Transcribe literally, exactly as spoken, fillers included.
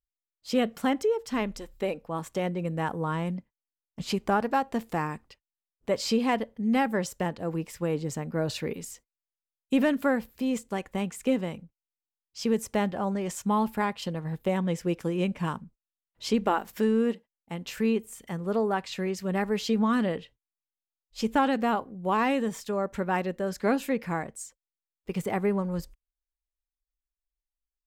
She had plenty of time to think while standing in that line, and she thought about the fact that she had never spent a week's wages on groceries. Even for a feast like Thanksgiving, she would spend only a small fraction of her family's weekly income. She bought food and treats and little luxuries whenever she wanted. She thought about why the store provided those grocery carts, because everyone was